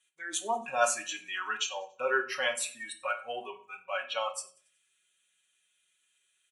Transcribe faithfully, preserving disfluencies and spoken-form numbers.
There's one passage in the original better transfused by Oldham than by Johnson.